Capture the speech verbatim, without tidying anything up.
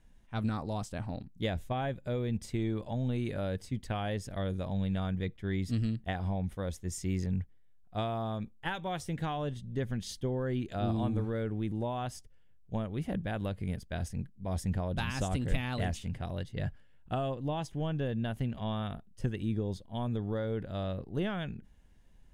have not lost at home. Yeah, five oh and two. Only uh, two ties are the only non-victories mm-hmm. at home for us this season. Um, at Boston College, different story. Uh, on the road, we lost. One, we've had bad luck against Boston, Boston College Boston in soccer. College. Boston College, yeah. Uh, lost one to nothing on to the Eagles on the road. Uh, Leon